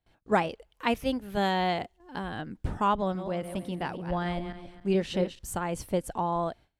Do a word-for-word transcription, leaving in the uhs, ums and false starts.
Right. I think the um, problem with thinking that one leadership size fits all